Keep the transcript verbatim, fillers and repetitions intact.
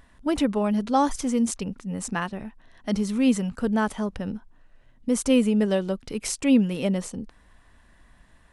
Winterbourne had lost his instinct in this matter, and his reason could not help him. Miss Daisy Miller looked extremely innocent.